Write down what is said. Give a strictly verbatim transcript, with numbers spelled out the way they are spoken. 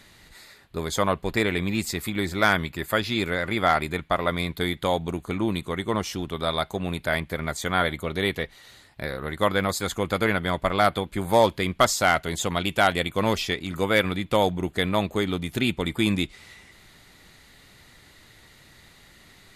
dove sono al potere le milizie filo-islamiche Fajr, rivali del Parlamento di Tobruk, l'unico riconosciuto dalla comunità internazionale. Ricorderete, eh, lo ricordo ai nostri ascoltatori, ne abbiamo parlato più volte in passato, insomma l'Italia riconosce il governo di Tobruk e non quello di Tripoli, quindi